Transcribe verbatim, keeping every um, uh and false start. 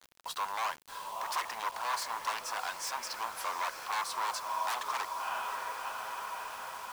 online, protecting your personal data and sensitive info like passwords and credit